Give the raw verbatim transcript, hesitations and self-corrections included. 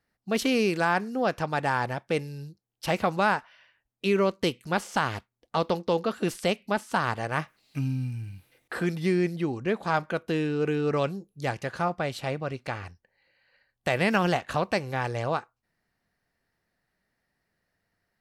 ไม่ใช่ร้านนวดธรรมดานะเป็นใช้คำว่าอีโรติกมัสซาจเอาตรงๆก็คือเซ็กมัสซาจอะนะอืมคือยืนอยู่ด้วยความกระตือรือร้นอยากจะเข้าไปใช้บริการแต่แน่นอนแหละเขาแต่งงานแล้วอะ